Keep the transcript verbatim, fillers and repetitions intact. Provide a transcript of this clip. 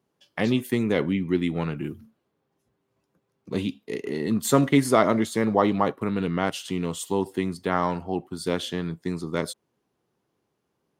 anything that we really want to do. Like he, in some cases, I understand why you might put him in a match to, you know, slow things down, hold possession, and things of that sort.